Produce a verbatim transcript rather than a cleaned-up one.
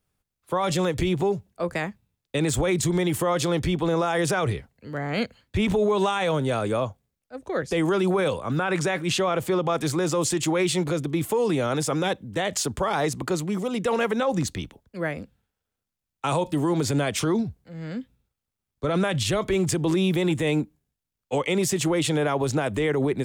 fraudulent people. Okay. And there's way too many fraudulent people and liars out here. Right. People will lie on y'all, y'all. Of course. They really will. I'm not exactly sure how to feel about this Lizzo situation because, to be fully honest, I'm not that surprised because we really don't ever know these people. Right. I hope the rumors are not true. Mm-hmm. But I'm not jumping to believe anything or any situation that I was not there to witness